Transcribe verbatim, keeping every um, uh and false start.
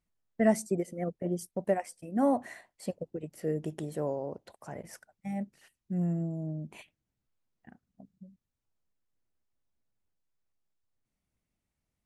ペラシティですね。オペリス、オペラシティの新国立劇場とかですかね。うん。